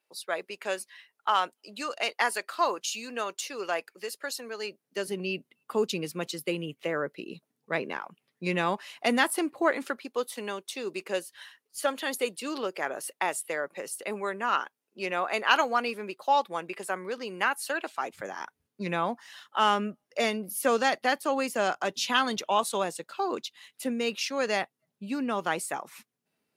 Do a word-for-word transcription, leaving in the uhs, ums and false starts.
right? Because um, you, as a coach, you know, too, like this person really doesn't need coaching as much as they need therapy right now, you know, and that's important for people to know, too, because sometimes they do look at us as therapists and we're not, you know, and I don't want to even be called one because I'm really not certified for that, you know, um, and so that that's always a, a challenge also as a coach to make sure that you know thyself.